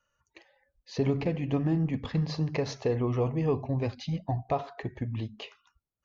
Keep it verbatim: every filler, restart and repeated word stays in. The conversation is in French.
C'est le cas du domaine du Prinsenkasteel, aujourd'hui reconverti en parc public.